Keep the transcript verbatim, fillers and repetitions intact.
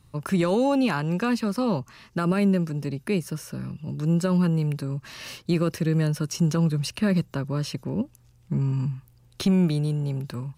그 여운이 안 가셔서 남아있는 분들이 꽤 있었어요. 뭐 문정환 님도 이거 들으면서 진정 좀 시켜야겠다고 하시고 음, 김민희 님도